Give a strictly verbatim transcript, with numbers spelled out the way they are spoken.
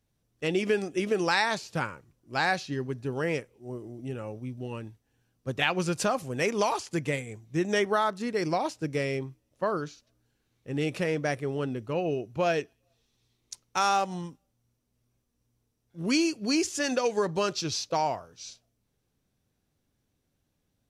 And even even last time, last year with Durant, you know, we won. But that was a tough one. They lost the game. Didn't they, Rob G? They lost the game first and then came back and won the gold. But um, we we send over a bunch of stars.